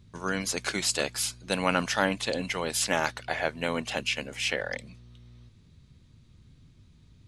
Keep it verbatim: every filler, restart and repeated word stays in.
room's acoustics, then when I'm trying to enjoy a snack I have no intention of sharing.